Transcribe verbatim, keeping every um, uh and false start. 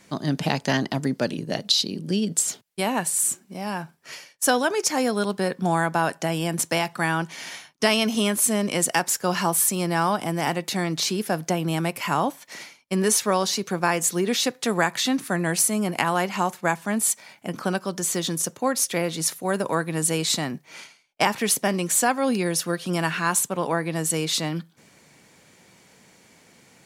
impact on everybody that she leads. Yes. Yeah. So let me tell you a little bit more about Diane's background. Diane Hansen is EBSCO Health C N O and the editor-in-chief of Dynamic Health. In this role, she provides leadership direction for nursing and allied health reference and clinical decision support strategies for the organization. After spending several years working in a hospital organization,